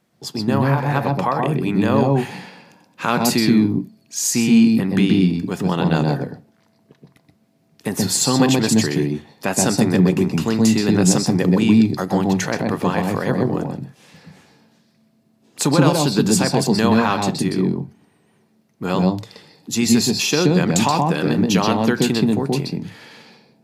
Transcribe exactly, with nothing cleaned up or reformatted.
We know how to have a party. We know how to see and be with one another. And so, so much mystery, that's something that we can cling to, and that's something that we are going to try to provide for everyone. So what else did the disciples know how to do? Well, Jesus showed them, taught them in John thirteen and fourteen.